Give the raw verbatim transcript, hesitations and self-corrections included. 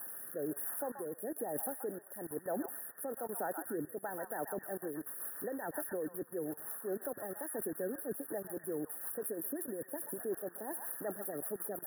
Vậy không để kéo dài phát sinh thành điểm nóng, phân công rõ trách nhiệm cho ban lãnh đạo công an huyện, lãnh đạo các đội nghiệp vụ, trưởng công an các xã thị trấn theo chức năng nhiệm vụ thực hiện quyết liệt các chỉ tiêu công tác năm hai nghìn không trăm